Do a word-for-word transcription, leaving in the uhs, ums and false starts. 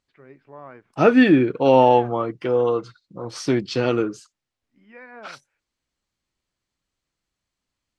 Straits live. Have you? Oh my god, I'm so jealous. Yeah.